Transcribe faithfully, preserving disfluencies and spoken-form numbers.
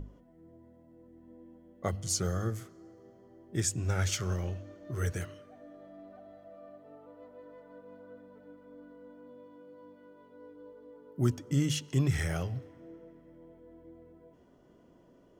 Observe its natural rhythm. With each inhale,